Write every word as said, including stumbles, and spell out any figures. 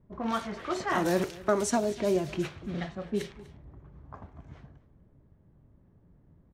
¿Cómo haces cosas? A ver, vamos a ver qué hay aquí. Mira, Sofía.